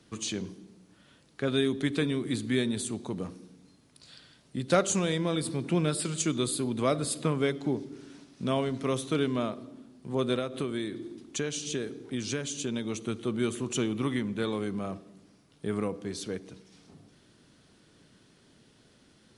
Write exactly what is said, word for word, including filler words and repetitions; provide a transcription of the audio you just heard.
kada je u pitanju izbijanje sukoba. I tačno je, imali smo tu nesreću da se u dvadesetom veku na ovim prostorima vode ratovi češće i žešće nego što je to bio slučaj u drugim delovima Evrope i sveta.